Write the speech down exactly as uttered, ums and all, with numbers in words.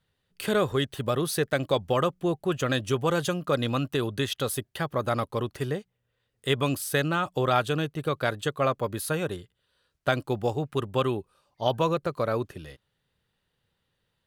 ଅକ୍ଷର ହୋଇଥିବାରୁ ସେ ତାଙ୍କ ବଡ଼ପୁଅକୁ ଜଣେ ଯୁବରାଜଙ୍କ ନିମନ୍ତେ ଉଦ୍ଦିଷ୍ଟ ଶିକ୍ଷା ପ୍ରଦାନ କରୁଥିଲେ ଏବଂ ସେନା ଓ ରାଜନୈତିକ କାର୍ଯ୍ୟକଳାପ ବିଷୟରେ ତାଙ୍କୁ ବହୁ ପୂର୍ବରୁ ଅବଗତ କରାଉଥିଲେ ।